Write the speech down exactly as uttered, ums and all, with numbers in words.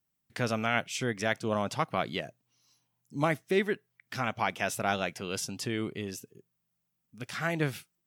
because I'm not sure exactly what I want to talk about yet. My favorite kind of podcast that I like to listen to is the kind of